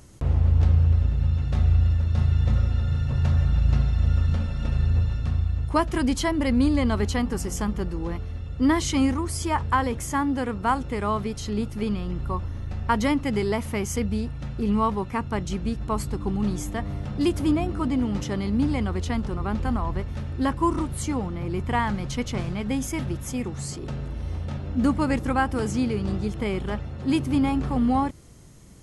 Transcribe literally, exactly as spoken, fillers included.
quattro dicembre millenovecentosessantadue. Nasce in Russia Aleksandr Walterovich Litvinenko, agente dell'F S B, il nuovo K G B post-comunista. Litvinenko denuncia nel millenovecentonovantanove la corruzione e le trame cecene dei servizi russi. Dopo aver trovato asilo in Inghilterra, Litvinenko muore